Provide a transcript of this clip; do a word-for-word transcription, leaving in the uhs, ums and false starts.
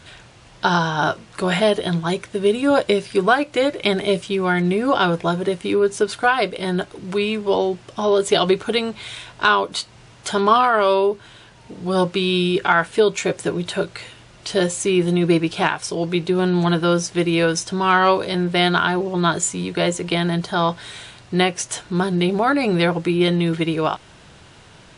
Uh, go ahead and like the video if you liked it, and if you are new, I would love it if you would subscribe. And we will, oh, let's see, I'll be putting out tomorrow will be our field trip that we took to see the new baby calf. So we'll be doing one of those videos tomorrow, and then I will not see you guys again until next Monday morning. There will be a new video up.